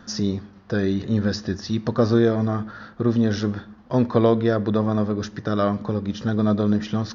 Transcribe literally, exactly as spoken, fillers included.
tej inwestycji. Pokazuje ona również, że onkologia, budowa nowego szpitala onkologicznego na Dolnym Śląsku